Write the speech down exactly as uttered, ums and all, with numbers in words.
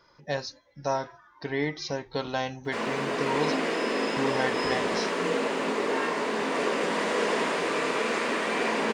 as the great circle line between those two headlands.